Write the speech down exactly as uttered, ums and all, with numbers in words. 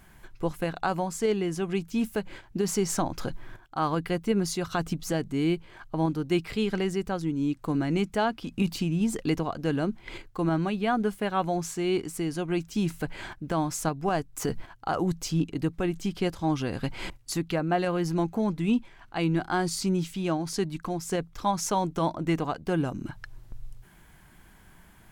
pour faire avancer les objectifs de ces centres, a regretté M. Khatibzadeh avant de décrire les États-Unis comme un État qui utilise les droits de l'homme comme un moyen de faire avancer ses objectifs dans sa boîte à outils de politique étrangère, ce qui a malheureusement conduit à une insignifiance du concept transcendant des droits de l'homme.